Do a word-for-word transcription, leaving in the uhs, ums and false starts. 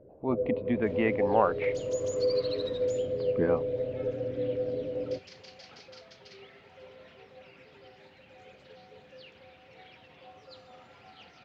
we'll get to do the gig in March. Yeah.